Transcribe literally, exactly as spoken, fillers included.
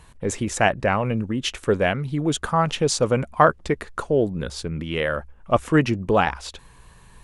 As he sat down and reached for them, he was conscious of an arctic coldness in the air, a frigid blast.